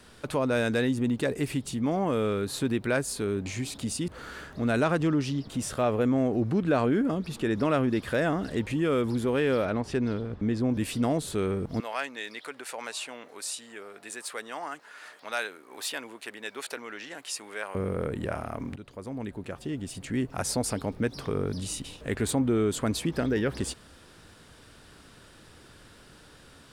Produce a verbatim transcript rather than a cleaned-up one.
Le laboratoire d'analyse médicale, effectivement, euh, se déplace euh, jusqu'ici. On a la radiologie qui sera vraiment au bout de la rue, hein, puisqu'elle est dans la rue des Crêts. Hein, et puis, euh, vous aurez euh, à l'ancienne maison des finances, euh, on aura une, une école de formation aussi euh, des aides-soignants. Hein. On a aussi un nouveau cabinet d'ophtalmologie hein, qui s'est ouvert euh, il y a deux trois ans dans l'écoquartier et qui est situé à cent cinquante mètres euh, d'ici. Avec le centre de soins de suite, hein, d'ailleurs, qui est